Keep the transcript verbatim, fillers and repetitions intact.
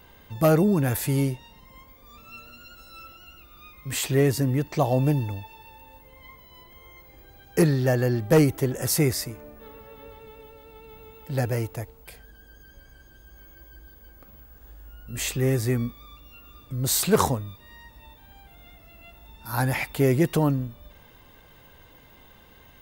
بارونا فيه مش لازم يطلعوا منه إلا للبيت الأساسي، لبيتك. مش لازم نصلخن عن حكايتهم